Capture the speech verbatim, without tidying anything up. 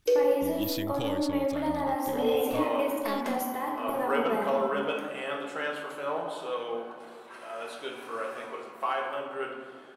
You've seen Chloe several times. Uh, uh, ribbon, color ribbon, and the transfer film. So uh, that's good for, I think, what is it, five hundred